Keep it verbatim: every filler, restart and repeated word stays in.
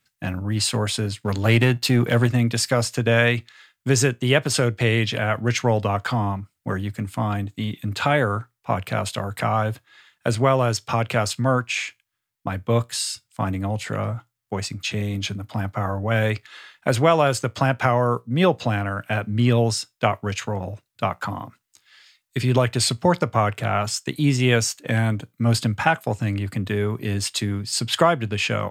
and resources related to everything discussed today, visit the episode page at rich roll dot com, where you can find the entire podcast archive, as well as podcast merch, my books, Finding Ultra, Voicing Change in the Plant Power Way, as well as the Plant Power Meal Planner at meals dot rich roll dot com. If you'd like to support the podcast, the easiest and most impactful thing you can do is to subscribe to the show